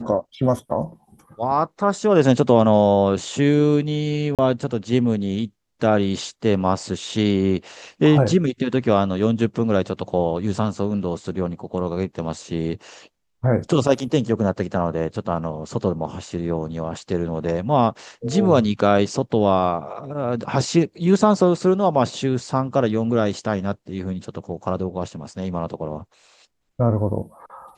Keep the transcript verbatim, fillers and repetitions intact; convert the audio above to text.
かしますか？私はですね、ちょっとあの、週にはちょっとジムに行ったりしてますし、で、はい、ジム行ってるときはあのよんじゅっぷんぐらいちょっとこう、有酸素運動をするように心がけてますし、はい、ちょっと最近天気良くなってきたので、ちょっとあの、外でも走るようにはしてるので、まあ、ジムはにかい、外は、あ走、有酸素をするのはまあ週さんからよんぐらいしたいなっていうふうにちょっとこう体を動かしてますね、今のところは。なるほど。